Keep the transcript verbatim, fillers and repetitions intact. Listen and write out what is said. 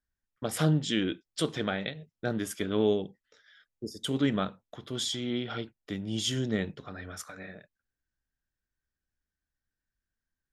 まあ、さんじゅうちょっと手前なんですけど、ですねちょうど今、今年入ってにじゅうねんとかなりますかね。